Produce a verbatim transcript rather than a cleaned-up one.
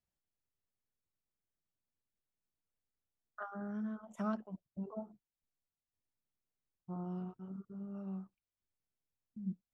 아, 장학금 같은 거? 아, 음.